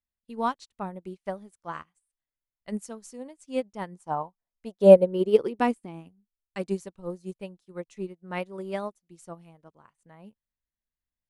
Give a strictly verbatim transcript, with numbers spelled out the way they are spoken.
He watched Barnaby fill his glass, and so soon as he had done so, began immediately by saying, "I do suppose you think you were treated mightily ill to be so handled last night?"